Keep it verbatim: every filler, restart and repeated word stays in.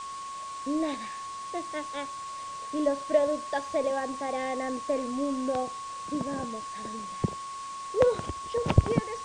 Nada. Y los productos se levantarán ante el mundo y vamos a dominar. No, yo quiero